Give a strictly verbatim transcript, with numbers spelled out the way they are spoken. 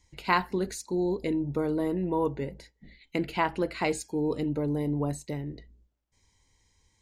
Catholic School in Berlin-Moabit, and Catholic High School in Berlin-West End.